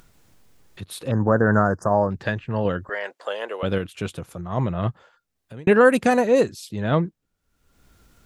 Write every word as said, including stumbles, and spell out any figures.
It's and whether or not it's all intentional or grand planned or whether it's just a phenomena. I mean, it already kind of is, you know.